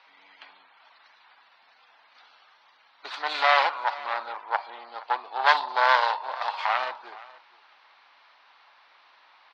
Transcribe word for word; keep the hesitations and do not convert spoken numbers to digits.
بسم الله الرحمن الرحيم قل هو الله أحد